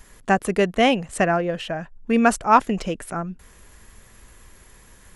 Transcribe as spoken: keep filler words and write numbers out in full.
"That's a good thing," said Alyosha. "We must often take some."